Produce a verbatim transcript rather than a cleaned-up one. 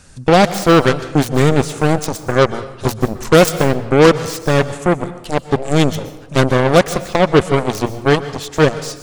Black servant, whose name is Francis Barber, has been pressed on board the Stag frigate Captain Angel, and our lexicographer is in great distress.